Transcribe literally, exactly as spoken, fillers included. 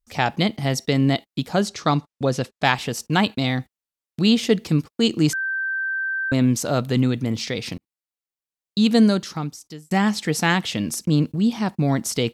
cabinet has been that because Trump was a fascist nightmare, we should completely s- whims of the new administration. Even though Trump's disastrous actions mean we have more at stake